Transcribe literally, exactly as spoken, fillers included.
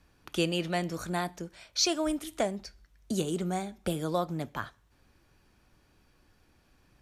A pequena irmã do Renato chegam entretanto e a irmã pega logo na pá.